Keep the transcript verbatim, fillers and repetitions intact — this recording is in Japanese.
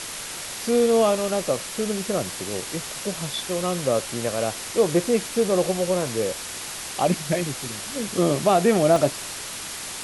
普通のあの、なんか普通の店なんですけど、え、ここ発祥なんだって言いながら、でも別に普通のロコモコなんで、ありえないんですけど。うん、まあでもなんか